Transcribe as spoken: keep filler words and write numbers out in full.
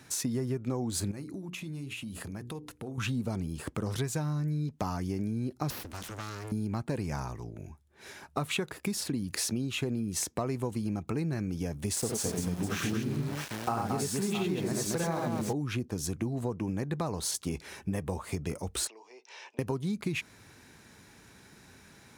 je jednou z nejúčinnějších metod používaných pro řezání, pájení a svařování materiálů. Avšak kyslík smíšený s palivovým plynem je vysoce výbušný a jestliže je nesprávně použit z důvodu nedbalosti nebo chyby obsluhy, nebo díky